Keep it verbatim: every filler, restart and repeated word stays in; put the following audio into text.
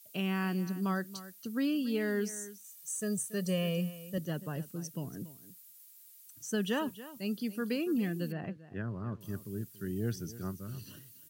and marked three years since the day the Dead Life was born. So, Joe, thank you for being here today. Yeah, wow, I can't believe three years has gone by.